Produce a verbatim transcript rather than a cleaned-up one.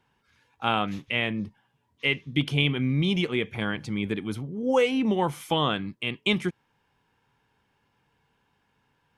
Um, and it became immediately apparent to me that it was way more fun and interesting